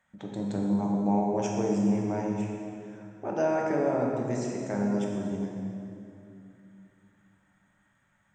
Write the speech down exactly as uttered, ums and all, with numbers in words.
Tô tentando arrumar algumas coisinhas, mas pra dar aquela diversificada nas coisas, né?